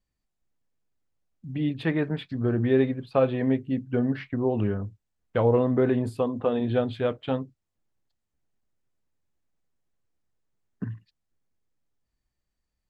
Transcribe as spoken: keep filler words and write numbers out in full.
Bir ilçe gezmiş gibi böyle bir yere gidip sadece yemek yiyip dönmüş gibi oluyor. Ya oranın böyle insanı tanıyacaksın, şey yapacaksın.